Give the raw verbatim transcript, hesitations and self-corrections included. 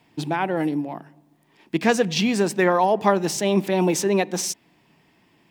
doesn't matter anymore. Because of Jesus, they are all part of the same family, sitting at the